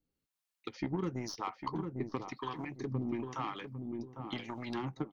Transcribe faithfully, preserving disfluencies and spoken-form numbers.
La figura di Isacco è particolarmente monumentale, illuminata